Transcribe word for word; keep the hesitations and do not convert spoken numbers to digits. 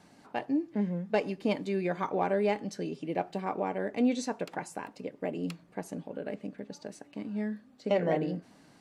button, mm-hmm. but you can't do your hot water yet until you heat it up to hot water, and you just have to press that to get ready. Press and hold it, I think, for just a second here to get and ready.